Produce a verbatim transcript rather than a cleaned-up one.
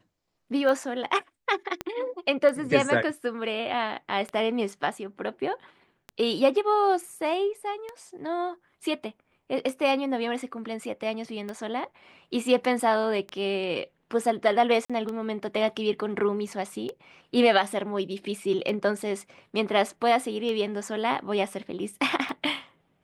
Vivo sola. Entonces ya me Exacto. acostumbré a, a estar en mi espacio propio. Y ya llevo seis años, no, siete. E- Este año en noviembre se cumplen siete años viviendo sola. Y sí he pensado de que, pues al- tal, tal vez en algún momento tenga que vivir con roomies o así. Y me va a ser muy difícil. Entonces, mientras pueda seguir viviendo sola, voy a ser feliz.